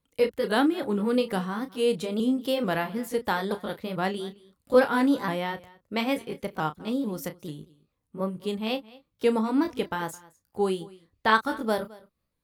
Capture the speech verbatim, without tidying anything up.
ابتدا میں انہوں نے کہا کہ جنین کے مراحل سے تعلق رکھنے والی قرآنی آیات محض اتفاق نہیں ہو سکتی، ممکن ہے کہ محمد کے پاس کوئی طاقتور